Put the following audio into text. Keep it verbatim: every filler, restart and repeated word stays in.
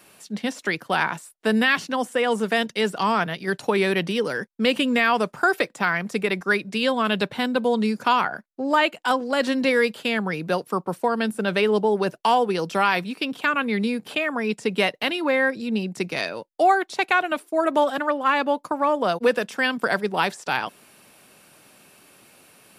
history class, the national sales event is on at your Toyota dealer, making now the perfect time to get a great deal on a dependable new car. Like a legendary Camry built for performance and available with all-wheel drive, you can count on your new Camry to get anywhere you need to go. Or check out an affordable and reliable Corolla with a trim for every lifestyle.